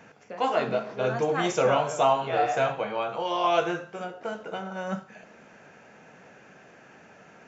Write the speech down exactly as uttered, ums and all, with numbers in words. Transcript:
cause like the the Dolby surround sound the seven point one !wah! the